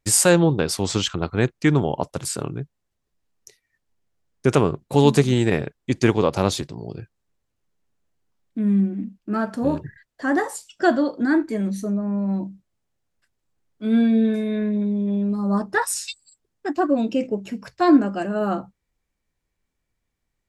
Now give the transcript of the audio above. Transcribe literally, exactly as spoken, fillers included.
実際問題そうするしかなくねっていうのもあったりしたのね。で、多分、行動的にね、言ってることは正しいと思うね。うん。まあ、と、うん、正しいかど、なんていうの、その、うーん、まあ、私が多分結構極端だから、